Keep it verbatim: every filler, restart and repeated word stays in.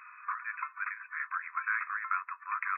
Looked into the newspapers, was angry about the lookout.